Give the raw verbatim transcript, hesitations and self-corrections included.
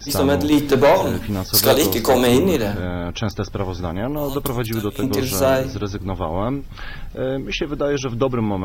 som ett litet barn skal ikke komme inn i det. Częste sprawozdania no, doprowadziły do tego, że zrezygnowałem. Mi się wydaje, że w dobrym momencie